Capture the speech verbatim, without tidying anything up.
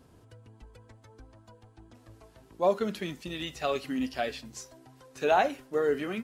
Welcome to Infinity Telecommunications. Today we're reviewing